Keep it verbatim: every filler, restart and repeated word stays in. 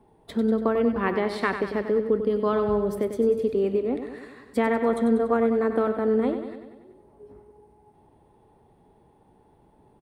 পছন্দ করেন ভাজার সাথে সাথে উপর দিয়ে গরম অবস্থায় চিনি ছিটিয়ে দিবেন। যারা পছন্দ করেন না দরকার নাই।